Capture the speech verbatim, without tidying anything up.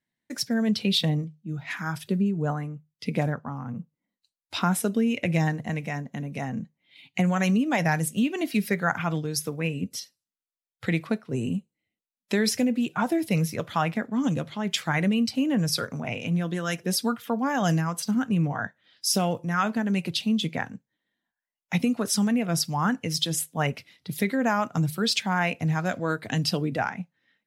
Experimentation, you have to be willing to get it wrong, possibly again and again and again. And what I mean by that is even if you figure out how to lose the weight pretty quickly, there's going to be other things you'll probably get wrong. You'll probably try to maintain in a certain way and you'll be like, this worked for a while and now it's not anymore. So now I've got to make a change again. I think what so many of us want is just like to figure it out on the first try and have that work until we die.